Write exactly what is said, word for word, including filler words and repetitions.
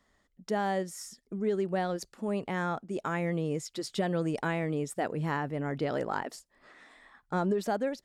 does really well is point out the ironies, just generally ironies that we have in our daily lives. Um, there's others